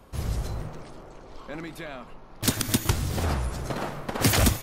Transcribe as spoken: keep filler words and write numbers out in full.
Enemy down.